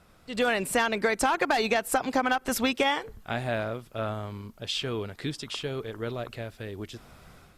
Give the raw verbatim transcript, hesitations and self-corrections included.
You're doing and sounding great. Talk about it. You got something coming up this weekend? I have um, a show, an acoustic show at Red Light Cafe, which is